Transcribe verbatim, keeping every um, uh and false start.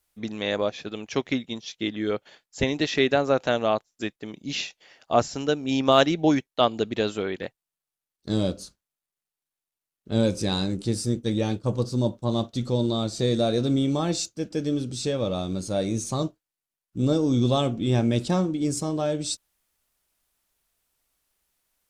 bilmeye başladım. Çok ilginç geliyor. Seni de şeyden zaten rahatsız ettim. İş aslında mimari boyuttan da biraz öyle. Evet. Evet yani kesinlikle yani kapatılma panoptikonlar şeyler ya da mimari şiddet dediğimiz bir şey var abi. Mesela insan ne uygular yani mekan bir insana dair bir